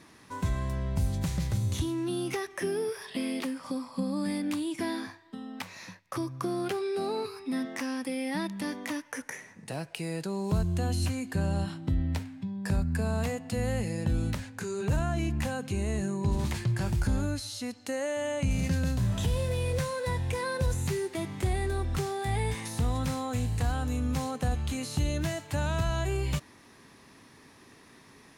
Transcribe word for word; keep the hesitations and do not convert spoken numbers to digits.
君がくれる微笑みが心の中で温かく、だけど私が抱えてる暗い影を隠している。君の中のすべての声、その痛みも抱きしめたい。